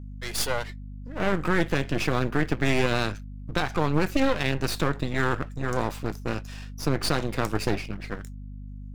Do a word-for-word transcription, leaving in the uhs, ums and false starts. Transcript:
Hey, sir. Uh, great, thank you, Sean. Great to be uh, back on with you and to start the year year off with uh, some exciting conversation, I'm sure.